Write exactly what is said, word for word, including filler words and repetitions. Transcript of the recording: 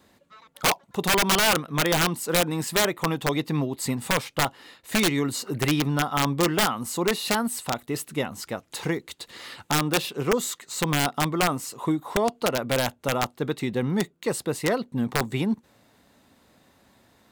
Ja, på tal om alarm, Mariehamns räddningsverk har nu tagit emot sin första fyrhjulsdrivna ambulans och det känns faktiskt ganska tryggt. Anders Rusk som är ambulanssjukskötare berättar att det betyder mycket speciellt nu på vintern.